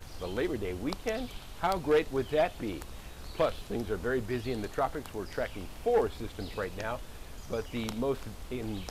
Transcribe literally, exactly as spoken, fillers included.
The Labor Day weekend? How great would that be? Plus, things are very busy in the tropics. We're tracking four systems right now, but the most in